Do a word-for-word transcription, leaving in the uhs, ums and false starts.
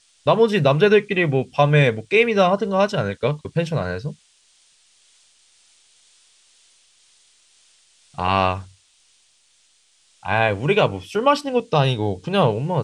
나머지 남자들끼리 뭐 밤에 뭐 게임이나 하든가 하지 않을까? 그 펜션 안에서? 아, 아, 우리가 뭐 술 마시는 것도 아니고 그냥 엄마